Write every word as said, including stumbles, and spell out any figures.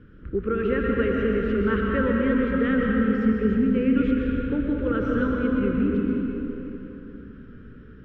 O projeto vai selecionar pelo menos dez municípios mineiros com população entre vinte